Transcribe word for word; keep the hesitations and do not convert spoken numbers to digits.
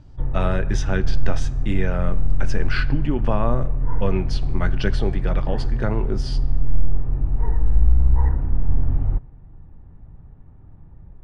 äh, ist halt, dass er, als er im Studio war und Michael Jackson irgendwie gerade rausgegangen ist,